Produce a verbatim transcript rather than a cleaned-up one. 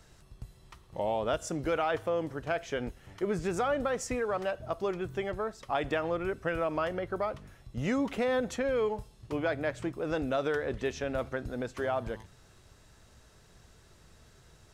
Oh, that's some good iPhone protection. It was designed by C D R O M net, uploaded to Thingiverse. I downloaded it, printed on my MakerBot. You can too. We'll be back next week with another edition of Print the Mystery Object.